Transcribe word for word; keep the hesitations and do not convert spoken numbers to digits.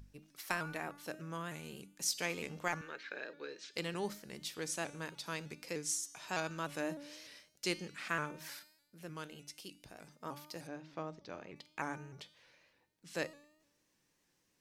found out that my Australian grandmother was in an orphanage for a certain amount of time because her mother didn't have the money to keep her after her father died, and that